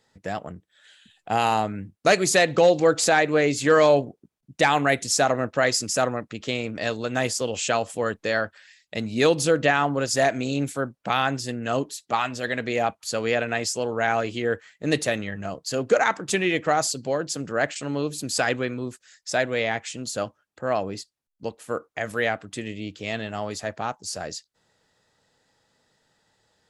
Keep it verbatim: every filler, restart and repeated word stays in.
that one. Um, like we said, gold worked sideways, euro down right to settlement price, and settlement became a nice little shelf for it there. And yields are down. What does that mean for bonds and notes? Bonds are going to be up. So we had a nice little rally here in the ten-year note. So good opportunity across the board, some directional moves, some sideways move, sideways action. So per always, look for every opportunity you can and always hypothesize.